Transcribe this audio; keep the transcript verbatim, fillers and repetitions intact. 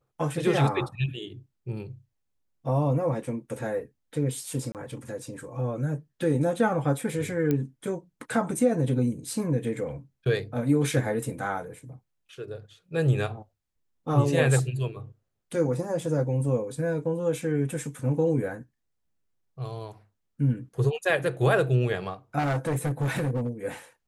哦，是这这就是最样啊。直理。嗯，哦，那我还真不太，这个事情我还真不太清楚。哦，那对，那这样的话，确实对是就看不见的这个隐性的这种对，呃优势还是挺大的，是吧？是的，是。那你呢？哦，啊，你现在在我是，工作吗？对，我现在是在工作，我现在工作是就是普通公务员。哦，嗯，普通在在国外的公务员吗？啊，对，在国外的公务员。